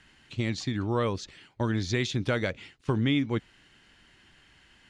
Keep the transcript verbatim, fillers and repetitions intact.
Kansas City Royals organization. Doug, I, for me, what